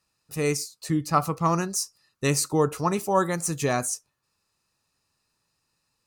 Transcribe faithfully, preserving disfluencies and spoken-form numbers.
faced two tough opponents. They scored twenty-four against the Jets,